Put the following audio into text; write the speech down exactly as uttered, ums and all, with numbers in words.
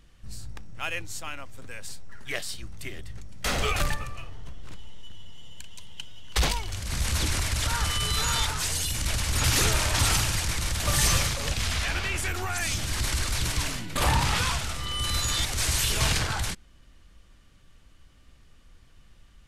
I didn't sign up for this. Yes, you did. Enemies in range!